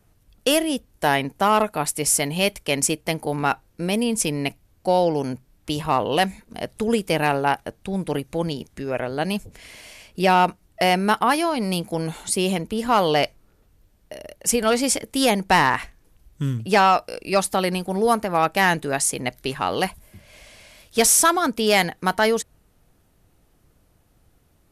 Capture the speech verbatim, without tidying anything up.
erittäin tarkasti sen hetken sitten, kun mä menin sinne koulun pihalle tuliterällä tunturiponipyörälläni. Ja mä ajoin niin kuin siihen pihalle, siinä oli siis tien pää, hmm. ja josta oli niin kuin luontevaa kääntyä sinne pihalle. Ja saman tien mä tajusin,